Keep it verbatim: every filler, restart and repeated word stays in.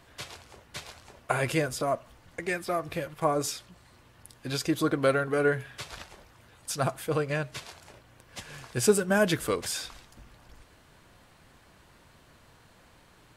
I can't stop. I can't stop. Can't pause. It just keeps looking better and better. It's not filling in. This isn't magic, folks.